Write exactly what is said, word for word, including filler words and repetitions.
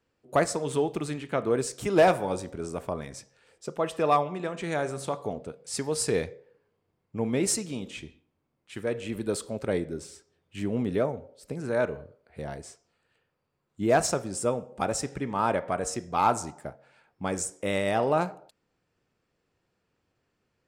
quais são os outros indicadores que levam as empresas à falência. Você pode ter lá um milhão de reais na sua conta. Se você, no mês seguinte, tiver dívidas contraídas de um milhão, você tem zero reais. E essa visão parece primária, parece básica, mas é ela